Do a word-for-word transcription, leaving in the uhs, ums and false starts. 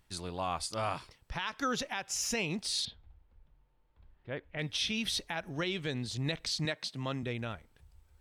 easily lost. Ugh. Packers at Saints. Okay. And Chiefs at Ravens next next Monday night.